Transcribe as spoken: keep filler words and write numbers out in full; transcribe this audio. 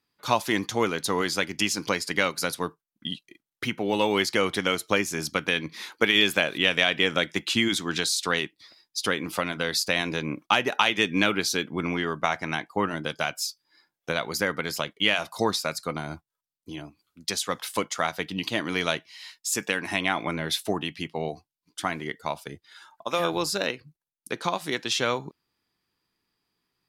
coffee and toilets are always like a decent place to go because that's where y- people will always go to those places. But then, but it is that, yeah, the idea of like the queues were just straight, straight in front of their stand. And I, I didn't notice it when we were back in that corner that that's, that that was there. But it's like, yeah, of course that's going to, you know, disrupt foot traffic. And you can't really like sit there and hang out when there's forty people trying to get coffee. Although I will say the coffee at the show,